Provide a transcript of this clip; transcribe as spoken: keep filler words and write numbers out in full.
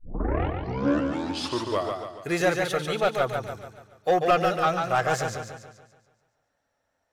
सुरबा रिजार्भेशननि बाथ्रा बुंदों अब्लानो आं रागा जोंदों